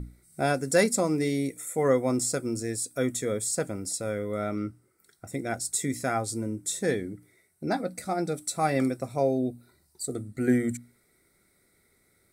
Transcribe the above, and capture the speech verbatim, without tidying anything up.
Uh, the date on the four oh one sevens is oh two oh seven, so um, I think that's two thousand two, and that would kind of tie in with the whole sort of blue